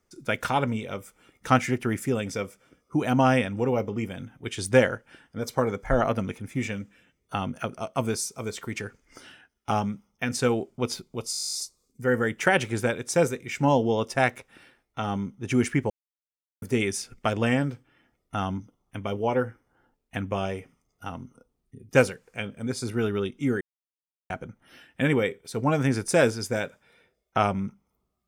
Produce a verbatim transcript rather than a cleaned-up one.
dichotomy of contradictory feelings of who am I and what do I believe in, which is there, and that's part of the para adam, the confusion um, of, of this of this creature. Um, and so what's what's very very tragic is that it says that Yishmael will attack um, the Jewish people for days by land um, and by water and by um, desert, and and this is really really eerie to happen. And anyway, so one of the things it says is that um,